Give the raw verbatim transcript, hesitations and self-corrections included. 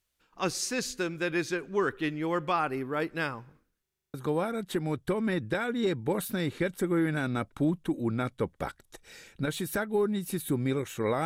a system that is at work in your body right now. Razgovarat ćemo o tome da li je Bosna i Hercegovina na putu u NATO pakt. Naši sagovornici su Miloš Šolanović,